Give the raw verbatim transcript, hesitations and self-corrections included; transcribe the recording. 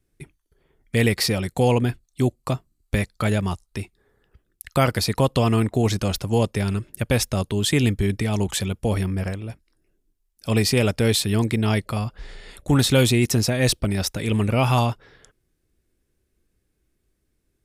Veljeksiä oli kolme, Jukka, Pekka ja Matti. Karkasi kotoa noin kuusitoistavuotiaana ja pestautui sillinpyyntialukselle Pohjanmerelle. Oli siellä töissä jonkin aikaa, kunnes löysi itsensä Espanjasta ilman rahaa